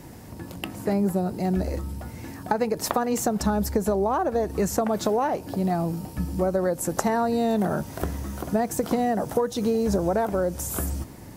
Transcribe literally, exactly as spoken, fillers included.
things, and it, I think it's funny sometimes because a lot of it is so much alike, you know, whether it's Italian or Mexican or Portuguese or whatever. It's